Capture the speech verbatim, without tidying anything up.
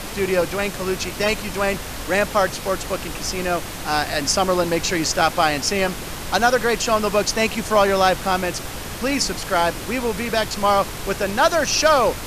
studio. Dwayne Colucci, thank you, Dwayne. Rampart Sportsbook and Casino uh, and Summerlin. Make sure you stop by and see him. Another great show in the books. Thank you for all your live comments. Please subscribe. We will be back tomorrow with another show